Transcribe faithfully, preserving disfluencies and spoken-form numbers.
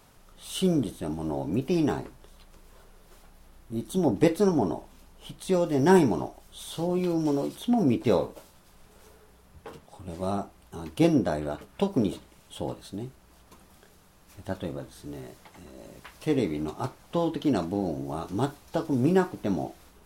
真実なものを見ていない。いつも別のもの、必要でないもの、そういうものをいつも見ておる。これは現代は特にそうですね。例えばですね、えー、テレビの圧倒的な部分は全く見なくても